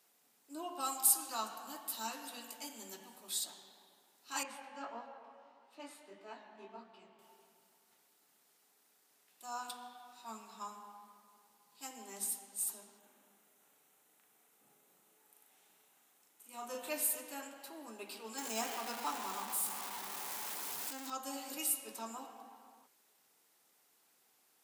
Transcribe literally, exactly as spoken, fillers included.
Nå bandt soldatene tau rundt endene på korset, heiste det opp, festet det i bakken. Da hang han, hennes sønn. De hadde presset en tornekrone ned over panna hans. Den hadde rispet ham opp.